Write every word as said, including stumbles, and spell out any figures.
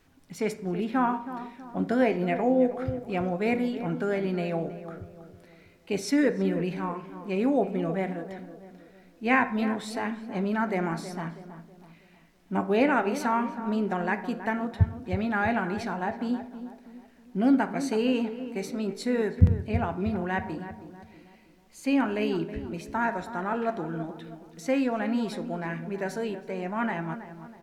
sest mu liha on tõeline roog ja mu veri on tõeline jook. Kes sööb minu liha ja joob minu verd, jääb minusse ja mina temasse. Nagu elav isa mind on läkitanud ja mina elan isa läbi, nõnda ka see, kes mind sööb, elab minu läbi. See on leib, mis taevast on alla tulnud. See ei ole niisugune, mida sõid teie vanemad,